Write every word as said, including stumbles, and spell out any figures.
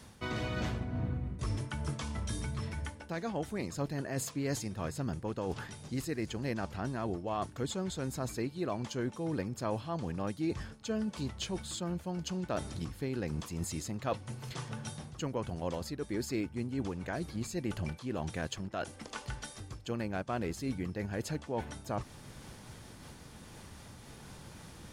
大家好，歡迎收聽 S B S 電台新聞報道。以色列總理納坦雅胡話，佢相信殺死伊朗最高領袖哈梅內伊將結束雙方衝突，而非令戰事升級。中國同俄羅斯都表示願意緩解以色列同伊朗嘅衝突。總理艾巴尼斯原定喺七國集